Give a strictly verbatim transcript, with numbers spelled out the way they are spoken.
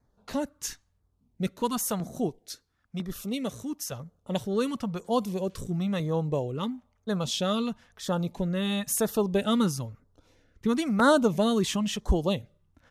קאט מקוד הסמכות מבפנים החוצה, אנחנו רואים אותה בעוד ועוד תחומים היום בעולם. למשל, כשאני קונה ספר באמזון. אתם יודעים מה הדבר הראשון שקורה?